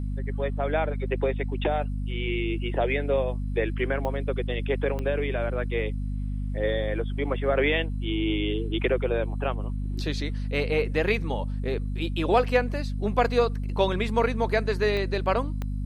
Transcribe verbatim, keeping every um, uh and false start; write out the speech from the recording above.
de que puedes hablar, de que te puedes escuchar y, y sabiendo del primer momento que, te, que esto era un derbi, la verdad que eh, lo supimos llevar bien y, y creo que lo demostramos, ¿no? Sí, sí. Eh, eh, de ritmo, eh, igual que antes, un partido con el mismo ritmo que antes de, del parón.